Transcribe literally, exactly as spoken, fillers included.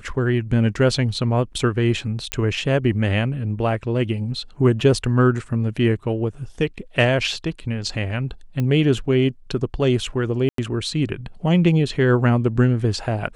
where he had been addressing some observations to a shabby man in black leggings who had just emerged from the vehicle with a thick ash stick in his hand and made his way to the place where the ladies were seated, winding his hair round the brim of his hat